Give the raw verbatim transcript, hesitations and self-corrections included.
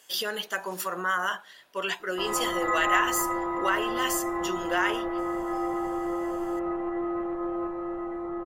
La región está conformada por las provincias de Huaraz, Huaylas, Yungay,